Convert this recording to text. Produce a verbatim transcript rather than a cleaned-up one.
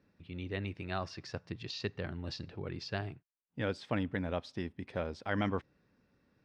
you need anything else except to just sit there and listen to what he's saying. You know, it's funny you bring that up, Steve, because I remember